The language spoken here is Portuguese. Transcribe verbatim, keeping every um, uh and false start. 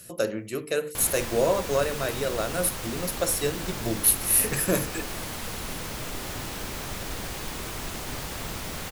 vontade. Um dia eu quero estar igual a Glória Maria lá nas dunas, passeando de bug.